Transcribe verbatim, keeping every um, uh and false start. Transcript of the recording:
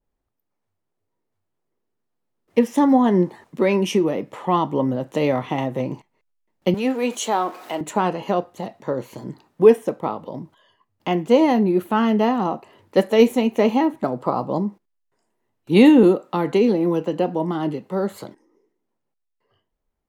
If someone brings you a problem that they are having, and you reach out and try to help that person with the problem, and then you find out that they think they have no problem, you are dealing with a double-minded person.